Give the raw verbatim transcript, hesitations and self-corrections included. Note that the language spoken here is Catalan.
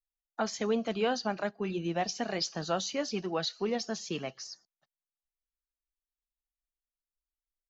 Al seu interior es van recollir diverses restes òssies i dues fulles de sílex.